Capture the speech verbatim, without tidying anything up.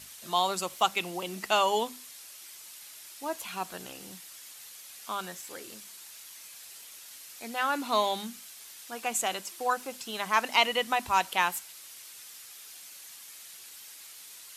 Mall, there's a fucking Winco. What's happening? Honestly. And now I'm home. Like I said, it's four fifteen. I haven't edited my podcast.